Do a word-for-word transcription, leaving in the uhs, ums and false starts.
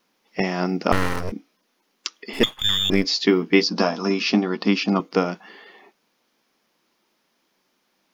and uh, it leads to vasodilation, irritation of the